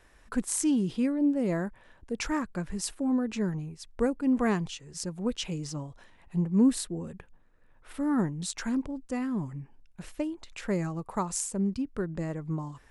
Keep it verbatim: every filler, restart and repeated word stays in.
could see here and there the track of his former journeys, broken branches of witch hazel and moosewood, ferns trampled down, a faint trail across some deeper bed of moss.